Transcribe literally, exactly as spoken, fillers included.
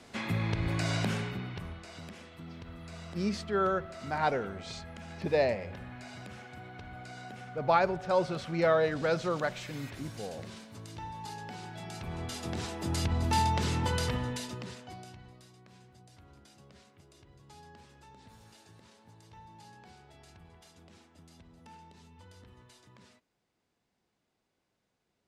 Easter matters today. The Bible tells us we are a resurrection people.